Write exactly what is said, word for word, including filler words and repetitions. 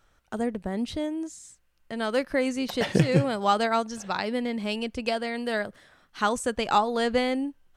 other dimensions and other crazy shit too. And while they're all just vibing and hanging together in their house that they all live in.